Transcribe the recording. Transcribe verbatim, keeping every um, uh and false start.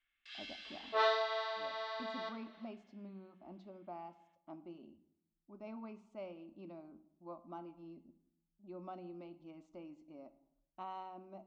I guess, yeah. Yeah. It's a great place to move and to invest and be. Well, they always say, you know, what money you, your money you made here stays here. Um,